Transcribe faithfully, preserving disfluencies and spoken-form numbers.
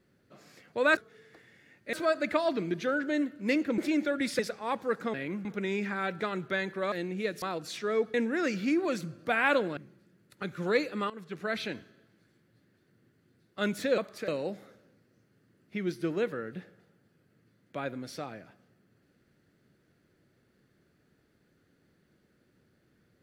Well, that's, that's what they called him, the German nincompoop. nineteen thirty-six, opera company had gone bankrupt, and he had a mild stroke. And really, he was battling a great amount of depression until, up till he was delivered by the Messiah.